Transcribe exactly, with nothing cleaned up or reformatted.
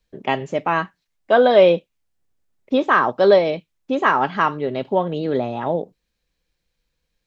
กันใช่ปะก็เลยพี่สาวก็เลยพี่สาวทำอยู่ในพวกนี้อยู่แล้ว